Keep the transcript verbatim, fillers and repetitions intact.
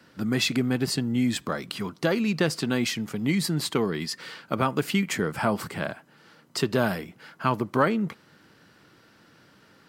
The Michigan Medicine Newsbreak, your daily destination for news and stories about the future of healthcare. Today, how the brain...